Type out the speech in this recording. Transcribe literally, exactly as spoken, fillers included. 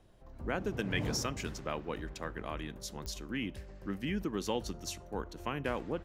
Rather than make assumptions about what your target audience wants to read, review the results of this report to find out what